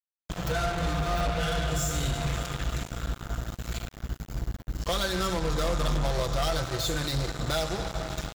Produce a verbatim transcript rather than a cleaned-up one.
قال الإمام أبو داود رحمه الله تعالى في سننه: باب